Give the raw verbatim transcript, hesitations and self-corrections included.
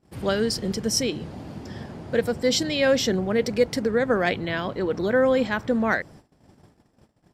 flows into the sea. But if a fish in the ocean wanted to get to the river right now, it would literally have to march.